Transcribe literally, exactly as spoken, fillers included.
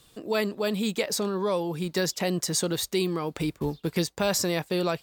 when when he gets on a roll, he does tend to sort of steamroll people, because personally I feel like